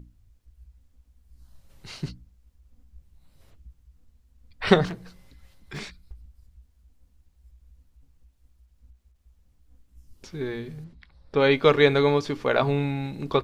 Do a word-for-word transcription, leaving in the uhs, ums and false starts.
Sí. Tú ahí corriendo como si fueras un, un